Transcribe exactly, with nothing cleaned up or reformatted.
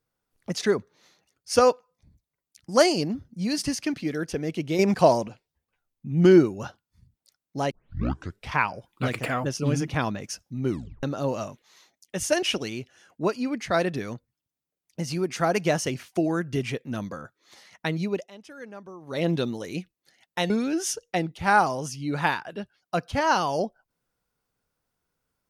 It's true. So Lane used his computer to make a game called Moo, like a cow, like, like a cow. That's the noise mm-hmm. a cow makes. Moo, M O O. Essentially, what you would try to do is you would try to guess a four-digit number, and you would enter a number randomly, and moos and cows you had. A cow